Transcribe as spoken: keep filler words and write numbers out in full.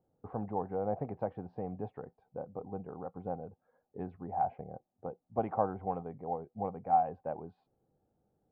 from Georgia, and I think it's actually the same district that but Linder represented, is rehashing it. But Buddy Carter's one of the one of the guys that was